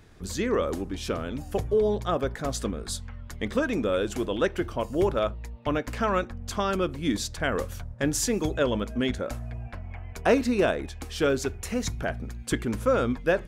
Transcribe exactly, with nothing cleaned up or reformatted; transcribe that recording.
Zero will be shown for all other customers, including those with electric hot water on a current time of use tariff and single element meter. eighty-eight shows a test pattern to confirm that